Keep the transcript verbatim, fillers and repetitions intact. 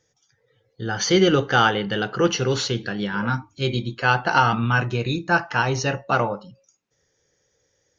La sede locale della Croce Rossa Italiana è dedicata a Margherita Kaiser Parodi.